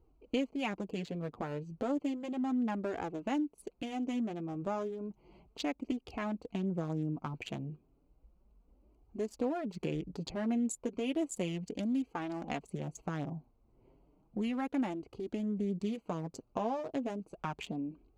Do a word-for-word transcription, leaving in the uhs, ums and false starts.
If the application requires both a minimum number of events and a minimum volume, check the Count and Volume option. The storage gate determines the data saved in the final F C S file. We recommend keeping the default All Events option,